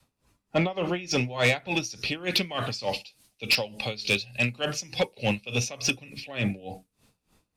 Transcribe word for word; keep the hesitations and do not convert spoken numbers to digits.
Another reason why Apple is superior to Microsoft, the troll posted, and grabbed some popcorn for the subsequent flame war.